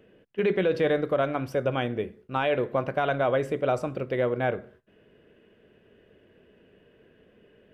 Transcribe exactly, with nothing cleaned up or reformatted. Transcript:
టీడీపీలో చేరేందుకు రంగం సిద్ధమైంది. నాయుడు కొంతకాలంగా వైసీపీలో అసంతృప్తిగా ఉన్నారు.